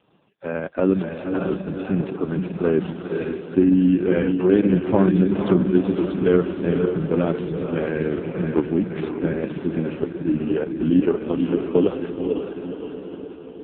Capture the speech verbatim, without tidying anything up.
uh, elements that seem to come into play. The uh, Iranian Foreign Minister visited there uh, in the last uh, number of weeks, uh, speaking with the, uh, the leader of Hezbollah.